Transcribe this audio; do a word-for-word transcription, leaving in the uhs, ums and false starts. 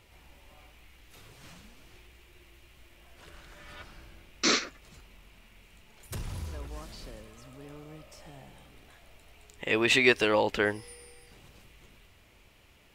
Hey, we should get there all turn.